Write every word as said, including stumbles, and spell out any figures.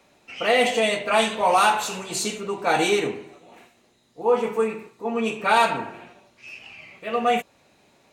Prestes a entrar em colapso o município do Careiro. Hoje foi comunicado pela uma